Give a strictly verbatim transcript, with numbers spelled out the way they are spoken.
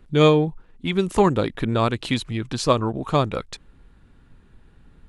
No, even Thorndyke could not accuse me of dishonorable conduct.